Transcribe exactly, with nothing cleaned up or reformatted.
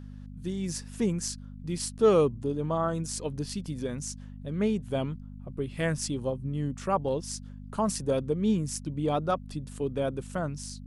These things disturbed the minds of the citizens and made them, apprehensive of new troubles, consider the means to be adopted for their defense.